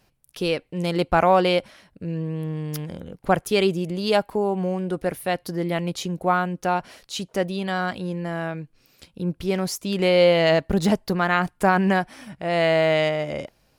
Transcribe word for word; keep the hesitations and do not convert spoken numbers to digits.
che nelle parole mh, quartiere idilliaco, mondo perfetto degli anni cinquanta, cittadina in, in pieno stile Progetto Manhattan, eh,